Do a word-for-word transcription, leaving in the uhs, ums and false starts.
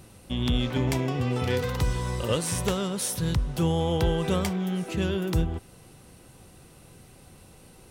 میدونه از دست دادم که